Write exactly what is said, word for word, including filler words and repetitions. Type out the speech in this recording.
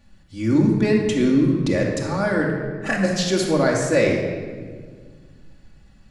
You've been too dead tired. And that's just what I say.